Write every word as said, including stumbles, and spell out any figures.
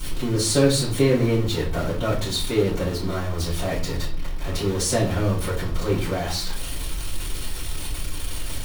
He was so severely injured that the doctors feared that his mind was affected, and he was sent home for complete rest.